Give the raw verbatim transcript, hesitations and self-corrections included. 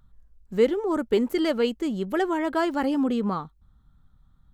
வெறும் ஒரு பென்சிலை வைத்து இவ்வளவு அழகாய் வரைய முடியுமா?